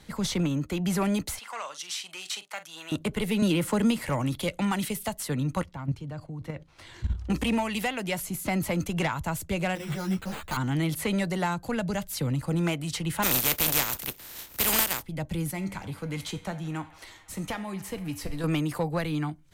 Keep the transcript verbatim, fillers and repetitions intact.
precocemente i bisogni psicologici dei cittadini e prevenire forme croniche o manifestazioni importanti ed acute. Un primo livello di assistenza integrata, spiega la Regione Toscana, nel segno della collaborazione con i medici di famiglia e i pediatri per una rapida presa in carico del cittadino. Sentiamo il servizio di Domenico Guarino.